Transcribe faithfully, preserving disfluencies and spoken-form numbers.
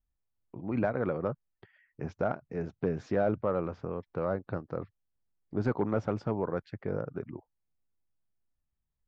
Es muy larga, la verdad. Está especial para el asador, te va a encantar. Ese con una salsa borracha queda de lujo.